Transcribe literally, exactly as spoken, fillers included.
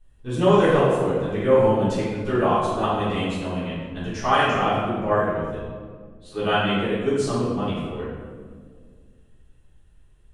There's no other help for it than to go home and take the third ox without my dame's knowing it, and to try and drive a good bargain with it, so that I may get a good sum of money for it.